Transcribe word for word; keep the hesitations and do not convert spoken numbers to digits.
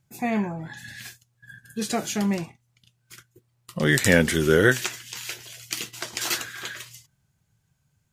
family. Just don't show me. Oh, your hands are there.